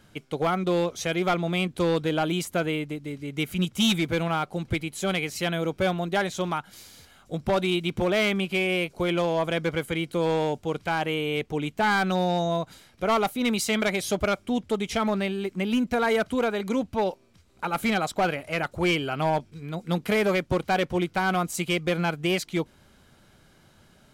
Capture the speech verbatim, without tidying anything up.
quando si arriva al momento della lista dei, dei, dei definitivi per una competizione, che siano europeo o mondiale, insomma un po' di, di polemiche, quello avrebbe preferito portare Politano, però alla fine mi sembra che soprattutto, diciamo, nel, nell'intelaiatura del gruppo alla fine la squadra era quella, no? No, non credo che portare Politano anziché Bernardeschi o